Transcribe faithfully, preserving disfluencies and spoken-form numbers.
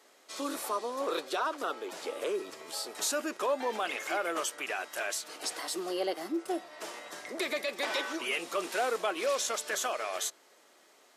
Por favor, llámame James. Sabe cómo manejar a los piratas. Estás muy elegante. Y encontrar valiosos tesoros.